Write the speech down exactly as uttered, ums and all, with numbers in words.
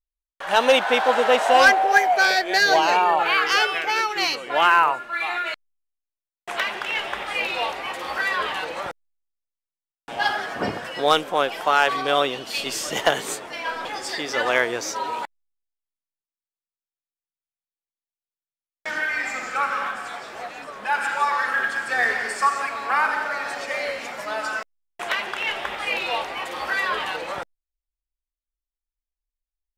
How many people did they say? one point five million. Wow. And counting. Wow. one point five million, she says. She's hilarious. That's why we're here today. Something radically has changed in the last